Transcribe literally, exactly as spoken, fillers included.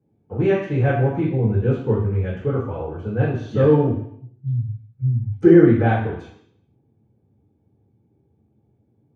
we actually had more people in the Discord than we had Twitter followers, and that is so yeah. very backwards.